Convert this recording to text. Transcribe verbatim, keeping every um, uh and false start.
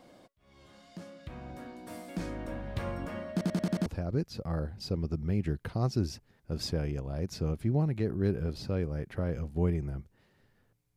Habits are some of the major causes of cellulite, so if you want to get rid of cellulite, try avoiding them.